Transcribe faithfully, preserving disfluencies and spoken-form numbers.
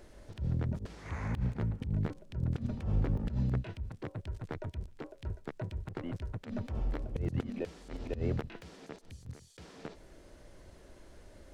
D J